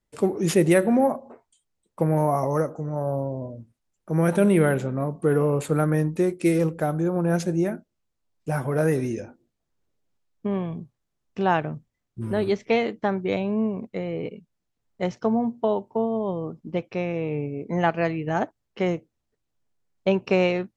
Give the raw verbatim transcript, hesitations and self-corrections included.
como- y sería como, como ahora, como, como este universo, ¿no? Pero solamente que el cambio de moneda sería las horas de vida. Mm, claro. No, y Mm. es que también eh, es como un poco de que en la realidad, que en qué